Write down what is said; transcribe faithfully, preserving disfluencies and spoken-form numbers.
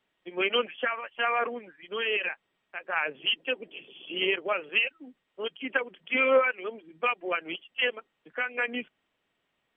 imwe inonzi chava runzi inoera. Saka hazviite kuti zviyerwa zvedu notiita kuti tive vanhu vemuzimbabwe vanhu vechitema zvikanganiswa.